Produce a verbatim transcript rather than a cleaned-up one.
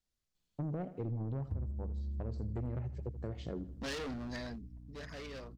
ده الموضوع اختلف خالص، خلاص الدنيا راحت في حته وحشه قوي. ايوه دي حقيقه.